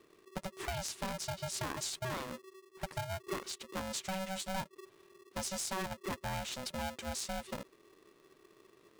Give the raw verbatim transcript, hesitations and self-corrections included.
With a priest fancied he saw a smile, a clever post upon the stranger's lip, as he saw the preparations made to receive him.